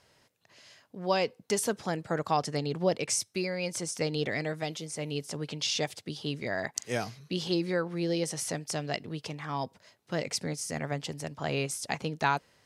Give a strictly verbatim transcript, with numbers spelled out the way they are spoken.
What discipline protocol do they need? What experiences do they need or interventions they need so we can shift behavior? Yeah. Behavior really is a symptom that we can help put experiences and interventions in place. I think that